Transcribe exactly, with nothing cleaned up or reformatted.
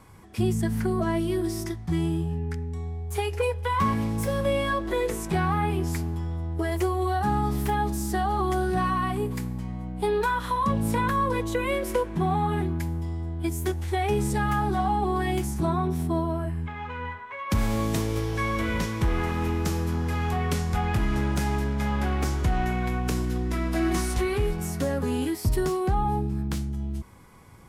piece of who I used to be. Take me back to the open skies, where the world felt so alive. In my hometown where dreams were born, it's the place I'll always long for. In the streets where we used to roam,